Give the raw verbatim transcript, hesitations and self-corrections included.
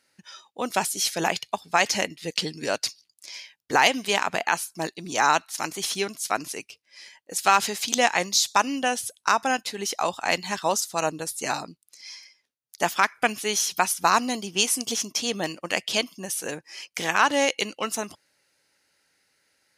und was sich vielleicht auch weiterentwickeln wird. Bleiben wir aber erstmal im Jahr zwanzig vierundzwanzig. Es war für viele ein spannendes, aber natürlich auch ein herausforderndes Jahr. Da fragt man sich, was waren denn die wesentlichen Themen und Erkenntnisse, gerade in unseren